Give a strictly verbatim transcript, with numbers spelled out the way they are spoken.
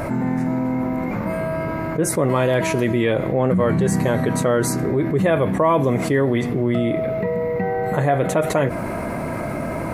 This one might actually be a, one of our discount guitars. We, we have a problem here. We, we, I have a tough time